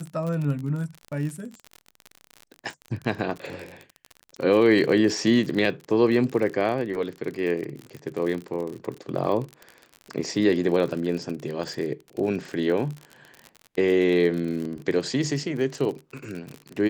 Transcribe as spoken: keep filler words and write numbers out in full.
estado en alguno de estos países? Oye, oye, sí, mira, todo bien por acá. Yo igual espero que, que esté todo bien por, por tu lado. Y sí, aquí, bueno, también Santiago hace un frío. Eh, pero sí, sí, sí, de hecho, yo